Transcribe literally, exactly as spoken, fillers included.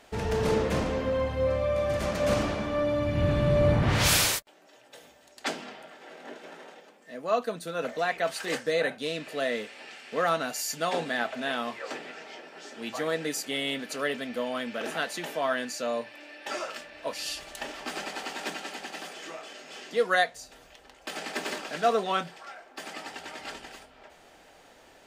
And welcome to another Black Ops three beta gameplay. We're on a snow map now. We joined this game, it's already been going, but it's not too far in, so... Oh, shh. Get wrecked. Another one.